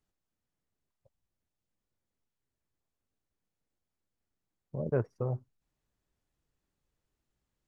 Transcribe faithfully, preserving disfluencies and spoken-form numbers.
Olha só.